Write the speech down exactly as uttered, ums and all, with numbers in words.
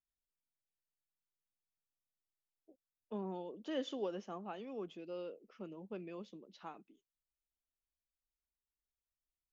嗯，这也是我的想法，因为我觉得可能会没有什么差别。